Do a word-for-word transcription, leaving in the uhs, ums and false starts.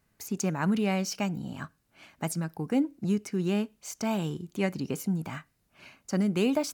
이제 마무리할 시간이에요. 마지막 곡은 유투의 Stay 띄워드리겠습니다. 저는 내일 다시